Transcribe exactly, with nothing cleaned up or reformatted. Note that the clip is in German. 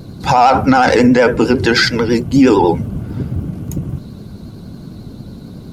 Partner in der britischen Regierung.